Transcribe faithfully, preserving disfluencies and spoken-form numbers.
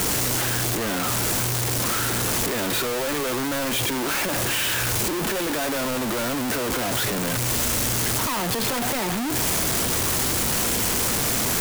Yeah. Yeah, so anyway, we managed to we pinned the guy down on the ground until the cops came in. Oh, just like that, huh?